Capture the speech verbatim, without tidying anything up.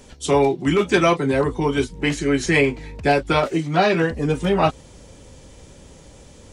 So we looked it up, and the article just basically saying that the igniter in the flame